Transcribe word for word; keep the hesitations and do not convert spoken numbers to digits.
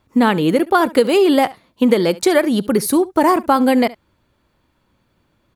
நான் எதிர்பார்க்கவே இல்ல இந்த லெக்சரர் இப்படி சூப்பரா இருப்பாங்கன்னு.